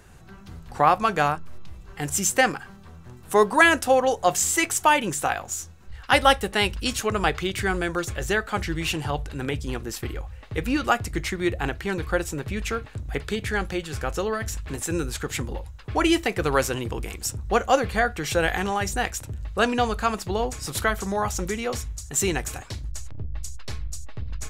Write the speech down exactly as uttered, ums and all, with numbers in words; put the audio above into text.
Krav Maga, and Sistema, for a grand total of six fighting styles. I'd like to thank each one of my Patreon members as their contribution helped in the making of this video. If you'd like to contribute and appear in the credits in the future, my Patreon page is Godzilla Rex and it's in the description below. What do you think of the Resident Evil games? What other characters should I analyze next? Let me know in the comments below, subscribe for more awesome videos, and see you next time.